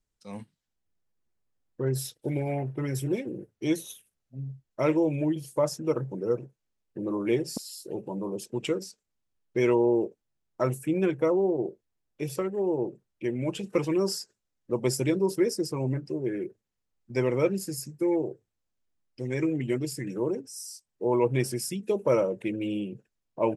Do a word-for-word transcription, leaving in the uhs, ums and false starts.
Todo. Pues como te mencioné, es algo muy fácil de responder cuando lo lees o cuando lo escuchas, pero al fin y al cabo es algo que muchas personas lo pensarían dos veces al momento de, ¿de verdad necesito tener un millón de seguidores? ¿O los necesito para que mi